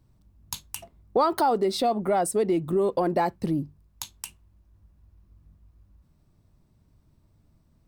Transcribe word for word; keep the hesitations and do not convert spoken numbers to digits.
one cow dey chop grass wey dey grow under tree.